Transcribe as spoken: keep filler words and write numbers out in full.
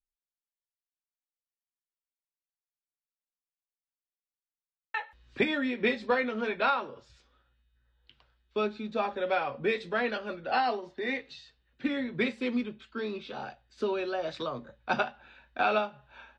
Period, bitch. Bring a hundred dollars. Fuck you talking about, bitch? Bring a hundred dollars, bitch. Period, bitch. Send me the screenshot so it lasts longer. Hello.